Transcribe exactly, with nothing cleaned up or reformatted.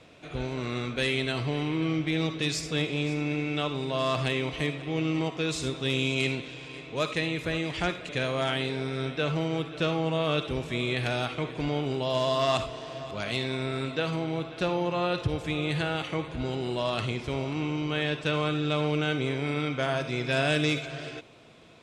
بينهم بالقسط إن الله يحب المقسطين وكيف يحك وعنده التوراة فيها حكم الله وعندهم التوراة فيها حكم الله ثم يتولون من بعد ذلك